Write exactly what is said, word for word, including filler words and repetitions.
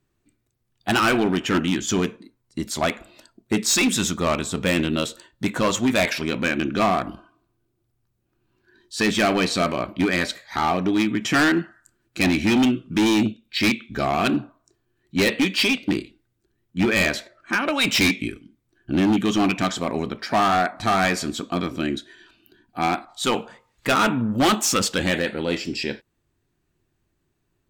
and I will return to you. So it it's like, it seems as though God has abandoned us because we've actually abandoned God. Says Yahweh Sabaoth, you ask, how do we return? Can a human being cheat God? Yet you cheat me. You ask, how do we cheat you? And then he goes on to talk about over the tri- tithes and some other things. Uh, so God wants us to have that relationship.